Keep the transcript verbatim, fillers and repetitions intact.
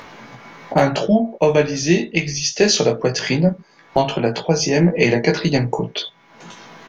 Un trou ovalisé existait sur la poitrine, entre la troisième et la quatrième côte.